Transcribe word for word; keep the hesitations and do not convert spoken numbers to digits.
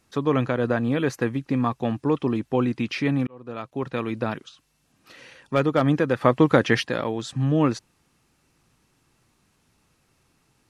episodul în care Daniel este victima complotului politicienilor de la curtea lui Darius. Vă aduc aminte de faptul că aceștia au smulse